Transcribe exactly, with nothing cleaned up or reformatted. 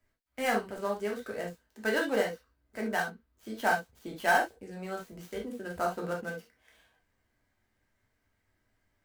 М позвал девушку С. Ты пойдешь гулять? Когда? Сейчас. Сейчас? Изумилась собеседница, достала свой блокнотик.